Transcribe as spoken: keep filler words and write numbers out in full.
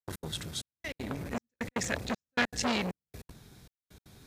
Okay, so just thirteen